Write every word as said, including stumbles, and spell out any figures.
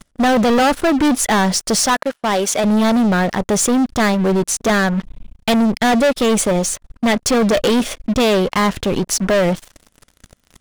Now the law forbids us to sacrifice any animal at the same time with its dam, and in other cases, not till the eighth day after its birth.